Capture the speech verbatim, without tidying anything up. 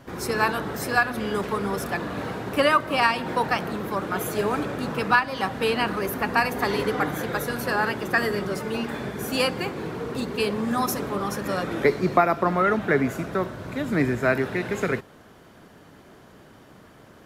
ciudadanos, ciudadanos lo conozcan. Creo que hay poca información y que vale la pena rescatar esta ley de participación ciudadana que está desde el dos mil siete y que no se conoce todavía. Okay. Y para promover un plebiscito, ¿qué es necesario? ¿Qué, qué se requiere?